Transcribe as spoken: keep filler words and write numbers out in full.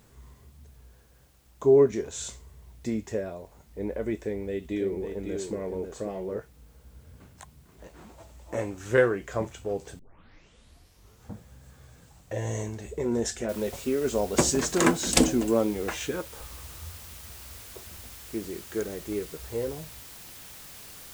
Gorgeous detail in everything they do they in do this Marlowe in this Prowler. And very comfortable to. And in this cabinet here is all the systems to run your ship. Gives you a good idea of the panel.